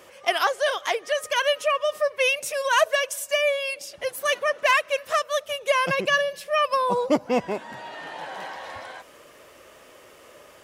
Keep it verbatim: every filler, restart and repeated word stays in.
And also, I just got in trouble for being too loud backstage. It's like we're back in public again. I got in trouble.